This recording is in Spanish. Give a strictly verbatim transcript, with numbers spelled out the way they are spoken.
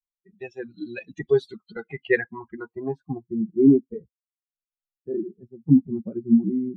de hacer la- el tipo de estructura que quiera, como que no tienes como que un límite. Eh, Eso como que me parece muy,